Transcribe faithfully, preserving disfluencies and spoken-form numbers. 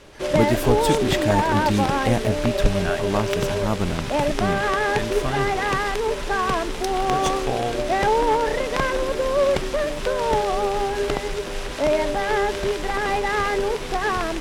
über die Vorzüglichkeit und die Ehrerbietung Allahs des Erhabenen. And finally, let's call